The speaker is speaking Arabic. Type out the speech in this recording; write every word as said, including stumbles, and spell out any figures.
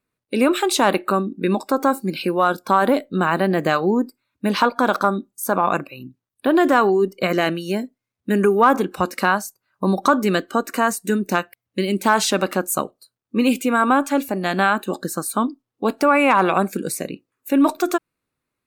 اليوم حنشارككم بمقتطف من حوار طارئ مع رنا داود من الحلقة رقم سبعة وأربعين. رنا داود إعلامية من رواد البودكاست ومقدمة بودكاست دمتك من إنتاج شبكة صوت. من اهتماماتها الفنانات وقصصهم والتوعية على العنف الأسري. في المقتطف